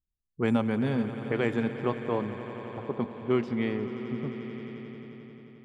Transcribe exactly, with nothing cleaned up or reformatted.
왜냐면은 제가 예전에 들었던 봤었던 구절 중에